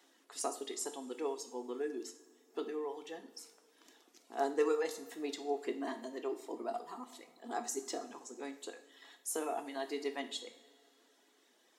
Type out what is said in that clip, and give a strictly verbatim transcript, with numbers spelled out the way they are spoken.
because that's what it said on the doors of all the loos, but they were all gents. And they were waiting for me to walk in there, and then they'd all fall about laughing, and I was determined I wasn't going to. So, I mean, I did eventually